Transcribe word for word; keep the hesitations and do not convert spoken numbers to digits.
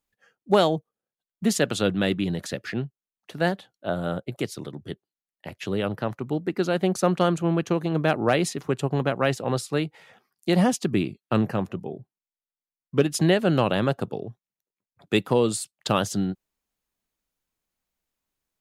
Well, this episode may be an exception to that. Uh, it gets a little bit actually uncomfortable because I think sometimes when we're talking about race, if we're talking about race honestly, it has to be uncomfortable. But it's never not amicable because Tyson